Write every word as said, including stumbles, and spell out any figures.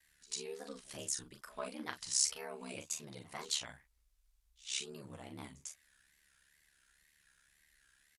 Dear little face would be quite enough to scare away a timid adventurer. She knew what I meant.